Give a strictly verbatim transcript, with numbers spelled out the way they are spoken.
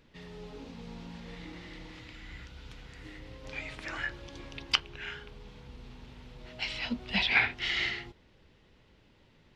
How you feeling? I feel better.